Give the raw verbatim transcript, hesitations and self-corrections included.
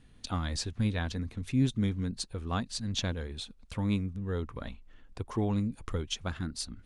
Eyes had made out in the confused movements of lights and shadows thronging the roadway the crawling approach of a hansom.